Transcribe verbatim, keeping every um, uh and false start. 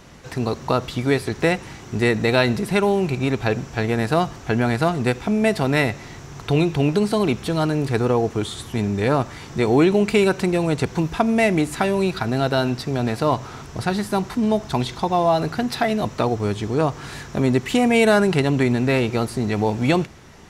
같은 것과 비교했을 때 이제 내가 이제 새로운 계기를 발, 발견해서 발명해서 이제 판매 전에 동, 동등성을 입증하는 제도라고 볼 수 있는데요. 이제 오백십 케이 같은 경우에 제품 판매 및 사용이 가능하다는 측면에서 사실상 품목 정식 허가와는 큰 차이는 없다고 보여지고요. 그다음에 이제 피엠에이라는 개념도 있는데 이것은 이제 뭐 위험